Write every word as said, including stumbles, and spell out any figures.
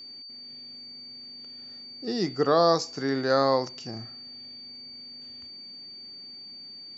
игра стрелялки